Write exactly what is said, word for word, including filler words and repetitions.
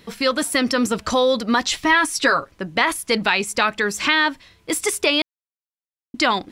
Feel the symptoms of cold much faster. The best advice doctors have is to stay in. Don't.